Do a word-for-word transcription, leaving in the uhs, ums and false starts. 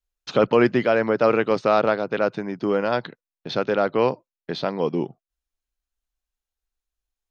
Euskal politikaren betaurreko zaharrak ateratzen dituenak, esaterako, esango du.